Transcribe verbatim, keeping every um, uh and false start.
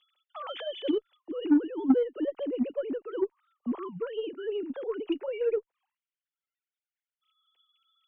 ఆకాశం గురువులు మెరుపుల తగిలిపోయినప్పుడు మా అబ్బాయి ఏమో ఇంత ఉడికిపోయాడు.